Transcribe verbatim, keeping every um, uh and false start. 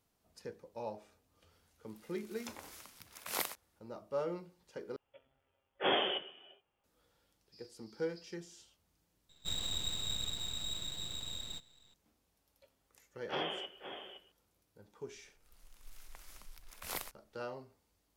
tip off completely, and that bone, take the to get some purchase straight out, then push that down